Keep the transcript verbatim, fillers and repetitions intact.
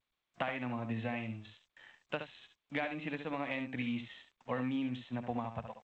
tayo ng mga designs. Tapos galing sila sa mga entries or memes na pumapatok.